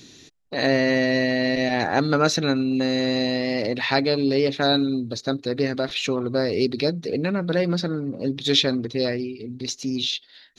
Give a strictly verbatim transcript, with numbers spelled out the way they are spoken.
آه، اما مثلا آه، الحاجه اللي هي فعلا بستمتع بيها بقى في الشغل بقى ايه بجد، ان انا بلاقي مثلا البوزيشن بتاعي البرستيج،